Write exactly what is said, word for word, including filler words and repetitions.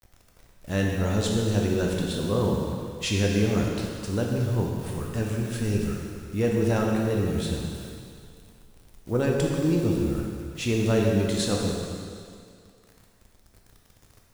And her husband having left us alone, she had the art to let me hope for every favor, yet without committing herself. When I took leave of her, she invited me to supper.